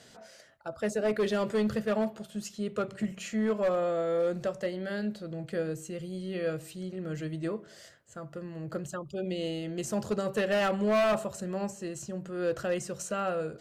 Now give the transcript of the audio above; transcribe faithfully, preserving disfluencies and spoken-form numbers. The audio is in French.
Après, c'est vrai que j'ai un peu une préférence pour tout ce qui est pop culture, euh, entertainment, donc euh, séries, euh, films, jeux vidéo. C'est un peu mon, comme c'est un peu mes, mes centres d'intérêt à moi, forcément, c'est si on peut travailler sur ça, euh,